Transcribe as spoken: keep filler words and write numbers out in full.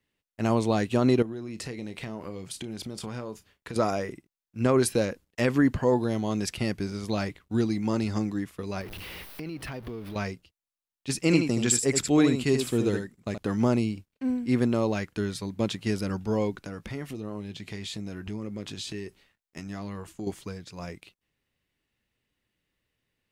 And I was like, y'all need to really take into account of students' mental health, because I noticed that every program on this campus is like really money hungry for like any type of like just anything, anything just, just exploiting, exploiting kids, kids for their, their like their money, mm. even though like there's a bunch of kids that are broke, that are paying for their own education, that are doing a bunch of shit, and y'all are full-fledged like